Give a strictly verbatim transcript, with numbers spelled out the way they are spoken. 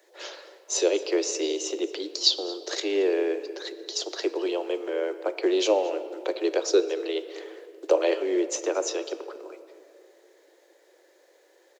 C'est vrai que c'est c'est des pays qui sont très, heu, très qui sont très bruyants, même, heu, pas que les gens, même pas que les personnes, même les dans la rue et cetera, c'est vrai qu'il y a beaucoup de bruit.